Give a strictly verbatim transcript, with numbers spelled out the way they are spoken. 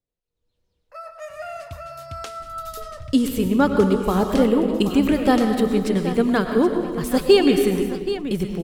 ఈ సినిమా కొన్ని పాత్రలు ఇతివృత్తాలను చూపించిన విధం నాకు అసహ్యమేసింది. ఇది